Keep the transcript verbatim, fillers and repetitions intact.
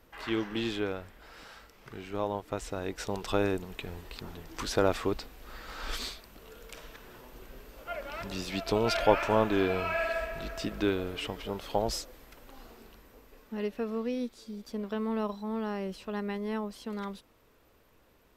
qui oblige euh, le joueur d'en face à excentrer, donc euh, qui pousse à la faute. dix-huit onze, trois points de, du titre de champion de France. Les favoris qui tiennent vraiment leur rang là, et sur la manière aussi, on a un